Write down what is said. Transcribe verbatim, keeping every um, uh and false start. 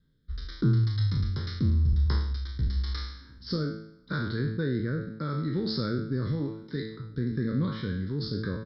So that'll do. There you go. Um, you've also the whole big, big thing I've not shown. You've also got